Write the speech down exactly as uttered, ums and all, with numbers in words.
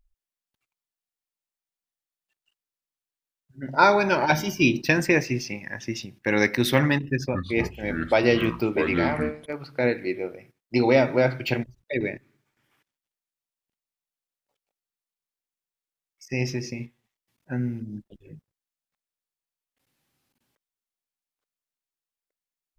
Ah, bueno, así sí, chance así sí, así sí. Pero de que usualmente eso es que me vaya a YouTube y diga, ah, voy a buscar el video de. Digo, voy a, voy a escuchar música y voy a- Sí, sí, sí. Mm,